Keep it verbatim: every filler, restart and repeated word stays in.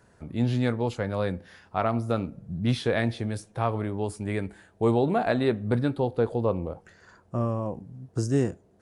Инженер болшы айналайын, арамыздан биші әнші емес тағы біреу болсын деген ой болды ма, әлде бірден толықтай қолдадың ба? Бізде